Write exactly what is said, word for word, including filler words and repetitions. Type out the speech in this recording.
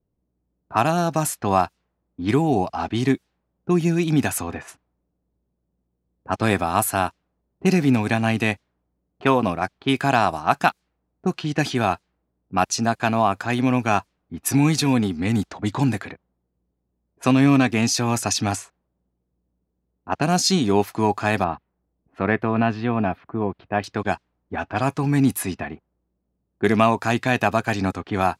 カラーバストは色を浴びるという意味だそうです。例えば朝、テレビの占いで今日のラッキーカラーは赤と聞いた日は、街中の赤いものがいつも以上に目に飛び込んでくる。そのような現象を指します。新しい洋服を買えば、それと同じような服を着た人がやたらと目についたり、車を買い替えたばかりの時は、